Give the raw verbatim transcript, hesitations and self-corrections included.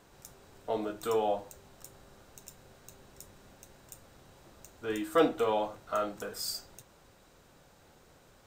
on the door, the front door and this.